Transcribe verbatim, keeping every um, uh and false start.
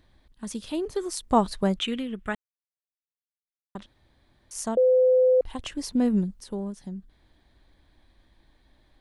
As he came to the spot where Julie Le Breton had a sudden impetuous movement towards him.